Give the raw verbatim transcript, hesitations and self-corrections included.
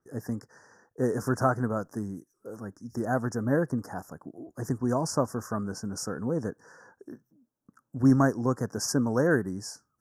I think if we're talking about the like the average American Catholic, I think we all suffer from this in a certain way, that we might look at the similarities